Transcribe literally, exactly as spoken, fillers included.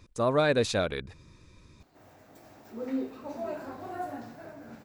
"It's all right," I shouted.